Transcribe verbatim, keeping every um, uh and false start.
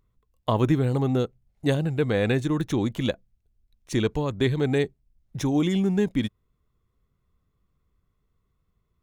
അവധി വേണമെന്ന് ഞാൻ എന്റെ മാനേജരോട് ചോയ്ക്കില്ല. ചിലപ്പോ അദ്ദേഹം എന്നെ ജോലിയിൽ നിന്നേ പിരി